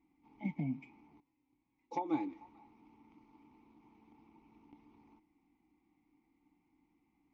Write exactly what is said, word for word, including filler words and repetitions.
I think. Command.